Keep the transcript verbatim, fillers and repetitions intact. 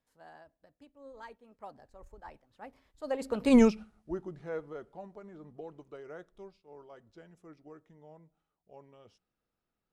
uh, people liking products or food items, right? So the list continues. We could have uh, companies and board of directors, or like Jennifer is working on, on uh,